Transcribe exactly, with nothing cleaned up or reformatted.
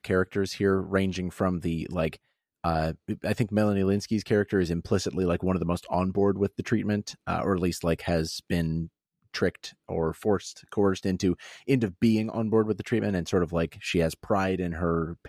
characters here, ranging from the like. Uh, I think Melanie Lynskey's character is implicitly like one of the most on board with the treatment, uh, or at least like has been tricked or forced, coerced into into being on board with the treatment, and sort of like she has pride in her